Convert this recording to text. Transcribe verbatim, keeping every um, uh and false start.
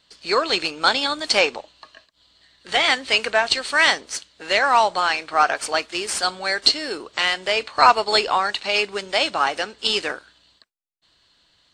You're leaving money on the table. Then think about your friends. They're all buying products like these somewhere too, and they probably aren't paid when they buy them either.